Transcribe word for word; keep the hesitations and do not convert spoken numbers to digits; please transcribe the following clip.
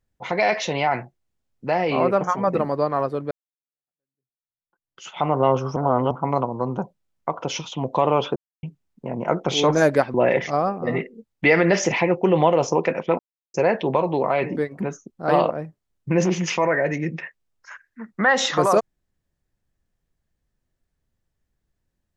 وحاجه اكشن يعني، ده اه ده هيكسر محمد الدنيا. رمضان على طول. سبحان الله، شوف سبحان الله، محمد رمضان ده اكتر شخص مكرر في، يعني اكتر شخص وناجح الله يا برضه، اخي اه اه. يعني بيعمل نفس الحاجه كل مره، سواء كان افلام أو مسلسلات، وبرضه عادي وبينجح، الناس ايوه اه ايوه. الناس بتتفرج عادي جدا. ماشي بس خلاص.